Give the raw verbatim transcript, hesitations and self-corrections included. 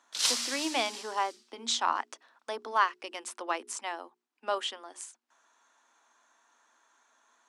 The three men who had been shot lay black against the white snow, motionless.